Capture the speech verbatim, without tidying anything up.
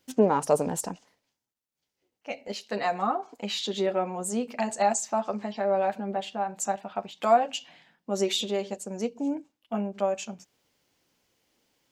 Im Mastersemester. Okay, ich bin Emma. Ich studiere Musik als Erstfach im fächerübergreifenden Bachelor. Im Zweitfach habe ich Deutsch. Musik studiere ich jetzt im siebten und Deutsch im